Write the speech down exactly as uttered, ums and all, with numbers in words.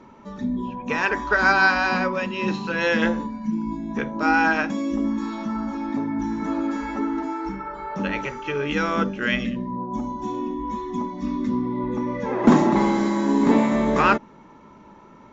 You gotta cry when you say goodbye. Take it to your dream.